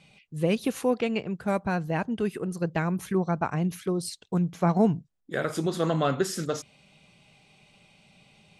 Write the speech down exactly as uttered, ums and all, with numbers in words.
Welche Vorgänge im Körper werden durch unsere Darmflora beeinflusst und warum? Ja, dazu muss man noch mal ein bisschen was